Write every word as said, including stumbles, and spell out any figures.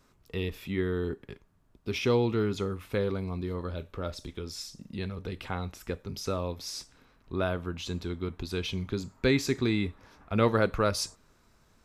if you're the shoulders are failing on the overhead press because, you know, they can't get themselves leveraged into a good position, because basically an overhead press